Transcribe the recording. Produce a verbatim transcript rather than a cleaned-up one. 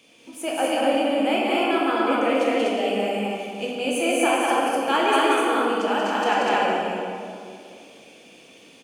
से अधिक नए नए मामले दर्ज किए गए हैं। इनमें से सात सौ सैंतालीस मामलों की जांच जारी है।